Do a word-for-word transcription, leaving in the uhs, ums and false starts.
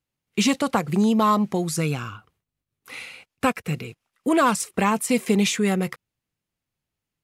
že to tak vnímám pouze já. Tak tedy, u nás v práci finišujeme k